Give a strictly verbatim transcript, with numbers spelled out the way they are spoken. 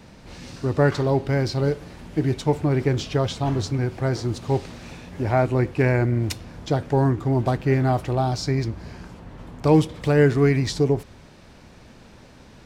Roberto Lopez had a, maybe a tough night against Josh Thomas in the President's Cup. You had like um, Jack Byrne coming back in after last season. Those players really stood up.